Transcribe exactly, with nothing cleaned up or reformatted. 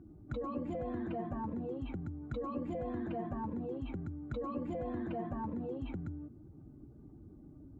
Do you think about me? Do you think about me? Do you think about me?